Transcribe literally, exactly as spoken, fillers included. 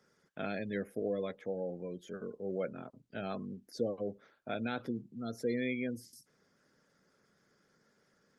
uh, and therefore electoral votes or, or whatnot. Um, so uh, not to not say anything against